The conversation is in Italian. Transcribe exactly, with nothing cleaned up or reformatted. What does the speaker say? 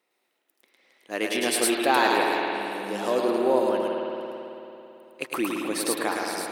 La regina solitaria, The Hodel Woman, è qui in questo caso.